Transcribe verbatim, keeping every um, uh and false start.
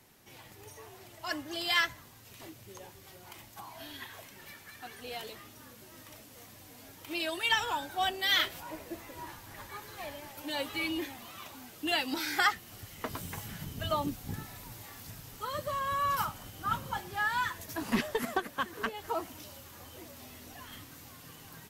อ่อนเพลียอ่อนเพลียอ่อนเพลียเลยหมิวไม่เราสองคนน่ะเหนื่อยจริงเหนื่อยมากเป็นลมสู้ๆน้องคนเยอะ